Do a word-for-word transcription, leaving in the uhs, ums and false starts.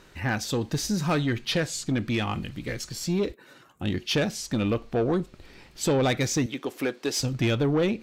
It has. So this is how your chest is going to be on. If you guys can see it on your chest, it's going to look forward. So like I said, you could flip this the other way